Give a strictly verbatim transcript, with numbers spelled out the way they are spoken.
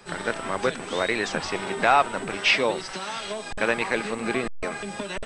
Когда-то мы об этом говорили совсем недавно, причем, когда Михаэль фон Грюнинген